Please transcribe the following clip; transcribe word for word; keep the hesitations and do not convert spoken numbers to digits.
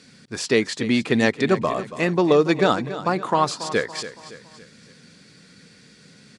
The stakes to be connected above and below the gun by cross sticks.